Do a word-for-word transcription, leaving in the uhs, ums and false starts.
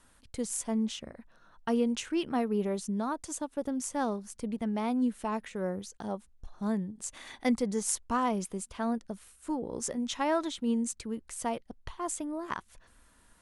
to censure. I entreat my readers not to suffer themselves to be the manufacturers of puns, and to despise this talent of fools and childish means to excite a passing laugh.